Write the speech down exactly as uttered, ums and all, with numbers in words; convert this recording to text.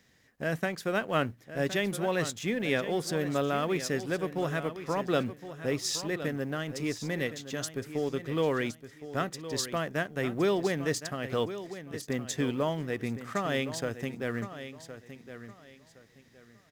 Uh, thanks for that one. Uh, James Wallace Junior, also in Malawi, says Liverpool have a problem. They slip in the ninetieth minute just before the glory. But despite that, they will win this title. It's been too long. They've been crying, so I think they're in.